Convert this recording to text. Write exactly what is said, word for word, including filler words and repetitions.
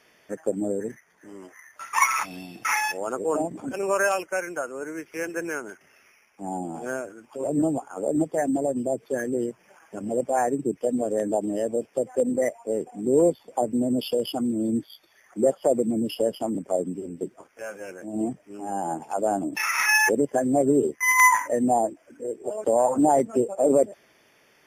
ഓനെ കൊണ്ടുപോകാനും കുറെ ആൾക്കാരുണ്ട്. അതൊരു വിഷയം തന്നെയാണ്. അതൊന്നിപ്പോ നമ്മളെന്താ വെച്ചാല് നമ്മളിപ്പോ ആരും കുറ്റം പറയണ്ട. നേതൃത്വത്തിന്റെ loose administration means less administration പറഞ്ഞിട്ടുണ്ട്. അതാണ് ഒരു സംഗതി എന്നാ സ്ട്രോങ് ആയിട്ട്